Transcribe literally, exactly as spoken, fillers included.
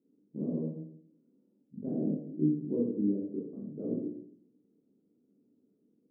Well, that is what we have to find out.